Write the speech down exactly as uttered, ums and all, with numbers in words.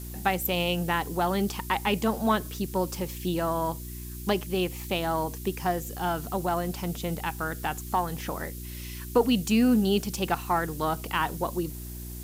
by saying that well, int- I don't want people to feel like they've failed because of a well-intentioned effort that's fallen short. But we do need to take a hard look at what we've